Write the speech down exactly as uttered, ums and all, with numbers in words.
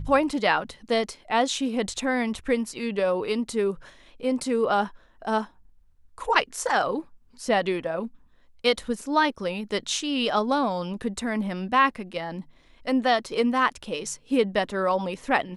pointed out that as she had turned Prince Udo into, into a, a... "Quite so," said Udo. It was likely that she alone could turn him back again, and that in that case he had better only threaten